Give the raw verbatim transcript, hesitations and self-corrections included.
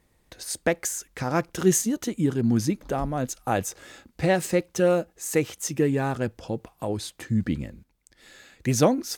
Spex charakterisierte ihre Musik damals als perfekter sechziger Jahre Pop aus Tübingen. Die Songs